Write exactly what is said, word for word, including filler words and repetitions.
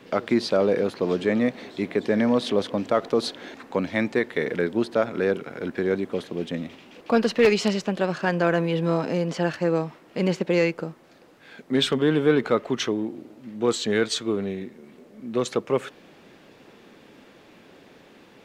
Aquí sale el Slovodenje y que tenemos los contactos con gente que les gusta leer el periódico Slovodenje. ¿Cuántos periodistas están trabajando ahora mismo en Sarajevo, en este periódico? Mi smo bili velika kuća u Bosni i Hercegovini, dosta profit.